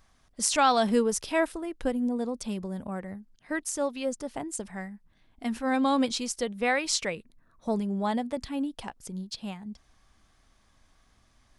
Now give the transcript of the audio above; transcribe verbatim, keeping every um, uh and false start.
Estrella, who was carefully putting the little table in order, heard Sylvia's defense of her, and for a moment she stood very straight, holding one of the tiny cups in each hand.